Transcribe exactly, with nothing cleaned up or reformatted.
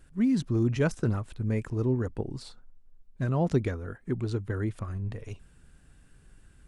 breeze blew just enough to make little ripples, and altogether it was a very fine day.